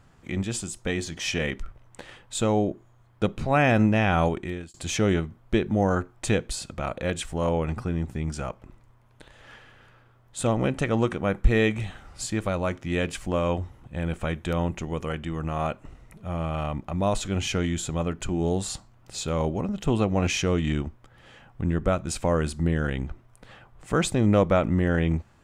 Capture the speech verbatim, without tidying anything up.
in just its basic shape. So the plan now is to show you a bit more tips about edge flow and cleaning things up. So I'm going to take a look at my pig, see if I like the edge flow, and if I don't, or whether I do or not. Um, I'm also going to show you some other tools. So one of the tools I want to show you when you're about this far is mirroring. First thing to know about mirroring